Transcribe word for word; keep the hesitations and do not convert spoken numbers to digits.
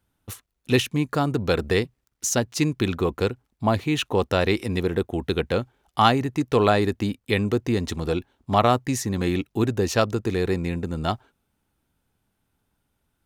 ലക്ഷ്മീകാന്ത് ബെർദെ, സച്ചിൻ പിൽഗോങ്കർ, മഹേഷ് കോത്താരെ എന്നിവരുടെ കൂട്ടുകെട്ട് ആയിരത്തി തൊള്ളായിരത്തി എൺപത്തിയഞ്ച് മുതൽ മറാത്തി സിനിമയിൽ ഒരു ദശാബ്ദത്തിലേറെ നീണ്ടുനിന്ന